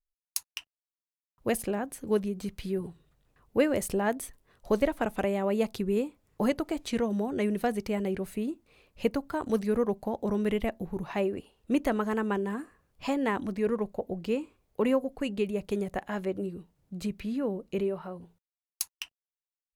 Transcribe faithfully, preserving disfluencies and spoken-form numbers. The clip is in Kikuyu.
Westlands gũthiĩ G P U. Wĩ Westlands, hũthĩra barabara ya Waiyaki Way, ũhĩtũke Chiromo na University ya Nairobi, hĩtũka mũthiũrũrũko ũrũmĩrĩre Uhuru Highway. Mita magana mana, hena mũthiũrũrũko ũngĩ, ũrĩa ũgũkũingĩria Kenyatta Avenue. G P U ĩrĩ o hau.